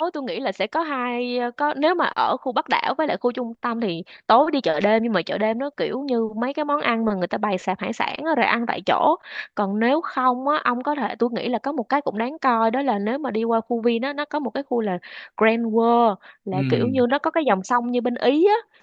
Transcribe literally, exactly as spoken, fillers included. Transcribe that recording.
Tôi nghĩ là sẽ có hai có nếu mà ở khu Bắc đảo với lại khu trung tâm thì tối đi chợ đêm, nhưng mà chợ đêm nó kiểu như mấy cái món ăn mà người ta bày sạp hải sản á, rồi ăn tại chỗ. Còn nếu không á, ông có thể tôi nghĩ là có một cái cũng đáng coi, đó là nếu mà đi qua khu Vin á, nó có một cái khu là Grand World, là kiểu Ừ. như nó có cái dòng sông như bên Ý á,